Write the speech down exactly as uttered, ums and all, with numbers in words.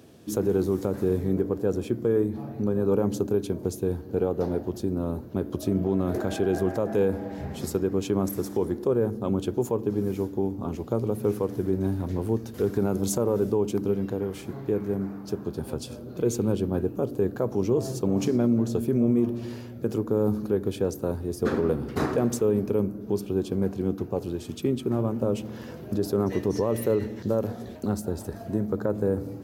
Lipsa de rezultate îi îndepărtează și pe ei. Noi ne doream să trecem peste perioada mai puțin, mai puțin bună ca și rezultate și să depășim astăzi cu o victorie. Am început foarte bine jocul, am jucat la fel foarte bine, am avut. Când adversarul are două centrări în care o și pierdem, ce putem face? Trebuie să mergem mai departe, capul jos, să muncim mai mult, să fim umili, pentru că cred că și asta este o problemă. Puteam să intrăm unsprezece metri, minutul patruzeci și cinci, un avantaj, gestionam cu totul altfel, dar asta este. Din păcate,